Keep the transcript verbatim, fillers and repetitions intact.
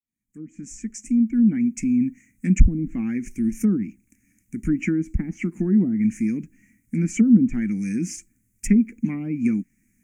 verses sixteen through nineteen and twenty-five through thirty. The preacher is Pastor Corey Wagenfield, and the sermon title is Take My Yoke.